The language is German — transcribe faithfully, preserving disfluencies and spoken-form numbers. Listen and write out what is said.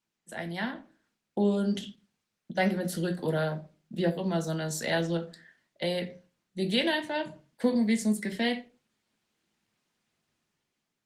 ein Jahr und dann gehen wir zurück oder wie auch immer, sondern es ist eher so, ey, wir gehen einfach, gucken, wie es uns gefällt.